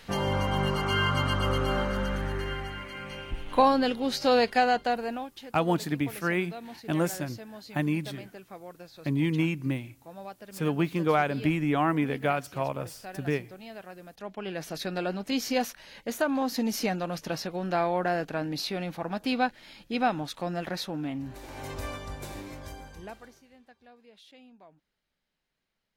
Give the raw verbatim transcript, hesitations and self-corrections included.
Con el gusto de cada tarde noche. I want you to be free. And listen, I need you. And you need me. So that we can go out and be the army that God's called us to be. La estación de las noticias. Estamos iniciando nuestra segunda hora de transmisión informativa y vamos con el resumen. La presidenta Claudia Sheinbaum